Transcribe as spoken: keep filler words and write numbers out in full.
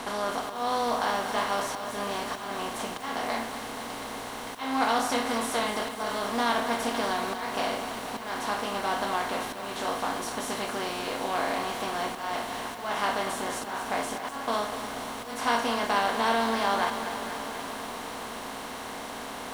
of all of the households in the economy together. And we're also concerned at the level of not a particular market. We're not talking about the market for mutual funds specifically or anything like that. What happens to the stock price of Apple? We're talking about not only all that